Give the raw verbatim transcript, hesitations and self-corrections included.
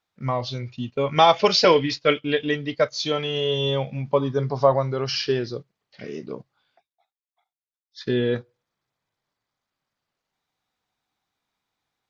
Ma ho sentito. Ma forse avevo visto le, le indicazioni un po' di tempo fa quando ero sceso. Credo. Sì.